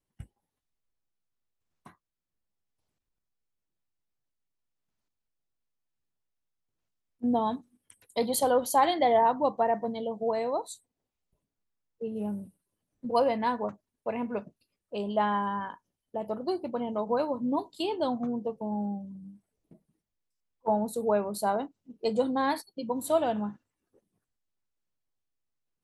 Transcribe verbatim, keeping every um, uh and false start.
No, ellos solo salen del agua para poner los huevos y em, vuelven agua. Por ejemplo, eh, la, la tortuga que pone los huevos no quedan junto con, con sus huevos, ¿sabes? Ellos nacen tipo un solo, hermano.